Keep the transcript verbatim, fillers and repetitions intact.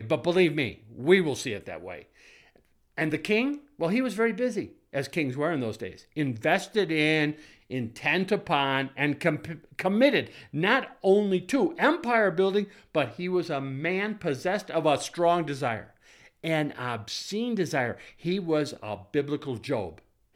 But believe me, we will see it that way. And the king, well, he was very busy, as kings were in those days, invested in, intent upon, and com- committed not only to empire building, but he was a man possessed of a strong desire, an obscene desire. He was a biblical Job.